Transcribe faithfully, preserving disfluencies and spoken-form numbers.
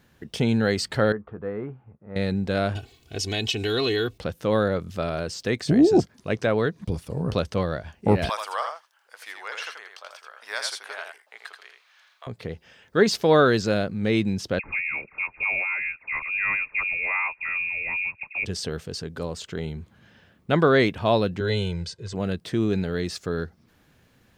Teen race card today, and uh, as mentioned earlier, plethora of uh, stakes races. Ooh. Like that word? Plethora. Plethora. Or yeah. plethora, if you wish. It could be a plethora. Yes, it could be. It could be. Okay. Race four is a maiden special to surface at Gulfstream. Number eight, Hall of Dreams, is one of two in the race for